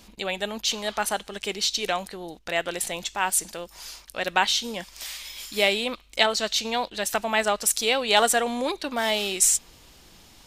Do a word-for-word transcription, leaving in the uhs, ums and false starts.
Eu ainda não tinha passado por aquele estirão que o pré-adolescente passa, então eu era baixinha. E aí elas já tinham, já estavam mais altas que eu e elas eram muito mais